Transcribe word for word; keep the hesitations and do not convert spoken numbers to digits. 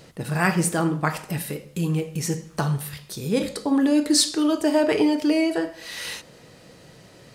De vraag is dan, wacht even Inge, is het dan verkeerd om leuke spullen te hebben in het leven?